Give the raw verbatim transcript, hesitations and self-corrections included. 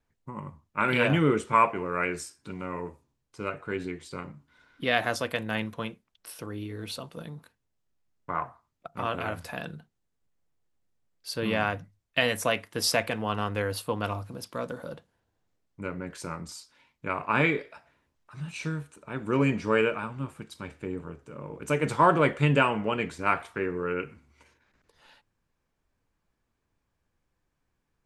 Huh. I mean, I Yeah. knew it was popular. I just didn't know to that crazy extent. Yeah, it has like a nine point three or something Wow. out, out Okay. of ten. So yeah, Hmm. and it's like the second one on there is Full Metal Alchemist Brotherhood. That makes sense. Yeah, I I'm not sure if I really enjoyed it. I don't know if it's my favorite though. It's like it's hard to like pin down one exact favorite.